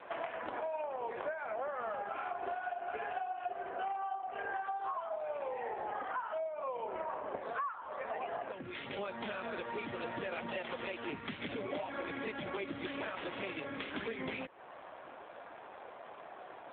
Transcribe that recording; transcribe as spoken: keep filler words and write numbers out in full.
One time for the people that said I'd never make it. So often the situation is complicated. Three weeks.